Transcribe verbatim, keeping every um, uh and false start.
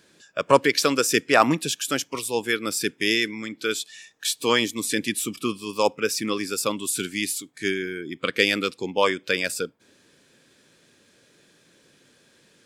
A própria questão da C P, há muitas questões por resolver na C P, muitas questões no sentido, sobretudo, da operacionalização do serviço, que, e para quem anda de comboio tem essa